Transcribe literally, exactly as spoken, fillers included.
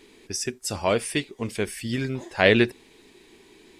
Besitzer häufig und verfielen Teile